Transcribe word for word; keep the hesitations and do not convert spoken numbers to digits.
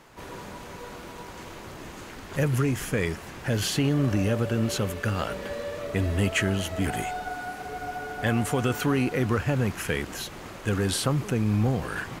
Every faith has seen the evidence of God in nature's beauty. And for the three Abrahamic faiths, there is something more.